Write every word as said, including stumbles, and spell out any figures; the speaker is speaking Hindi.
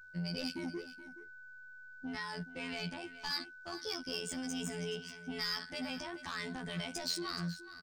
मेरे नाक पे बैठा है कान। ओके ओके समझ गई समझ गई, नाक पे बैठा और कान पकड़ रहा है चश्मा।